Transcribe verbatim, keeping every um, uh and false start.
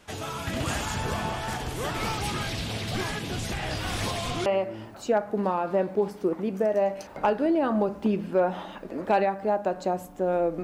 Și acum avem posturi libere. Al doilea motiv care a creat această